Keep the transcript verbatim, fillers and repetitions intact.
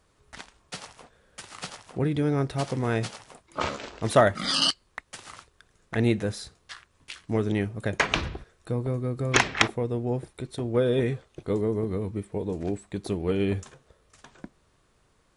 What are you doing on top of my... I'm sorry. I need this. More than you. Okay. Go, go, go, go, before the wolf gets away. Go, go, go, go, before the wolf gets away.